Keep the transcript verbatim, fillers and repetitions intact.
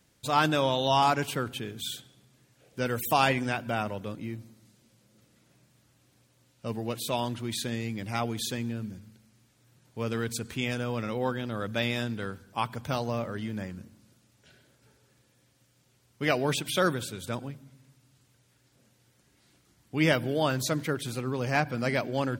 I know a lot of churches that are fighting that battle, don't you? Over what songs we sing and how we sing them, and whether it's a piano and an organ or a band or a cappella or you name it. We got worship services, don't we? We have one. Some churches that are really happening, they got one or